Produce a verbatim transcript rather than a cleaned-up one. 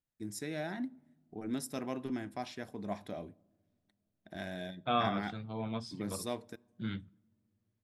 جنسية يعني. والمستر برضو ما ينفعش ياخد راحته قوي. آه اه، مع- عشان هو مصري برضه. بالظبط. امم.